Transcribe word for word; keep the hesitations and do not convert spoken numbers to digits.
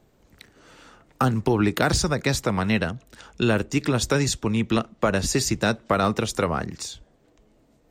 En publicar-se d'aquesta manera, l'article està disponible per a ser citat per altres treballs.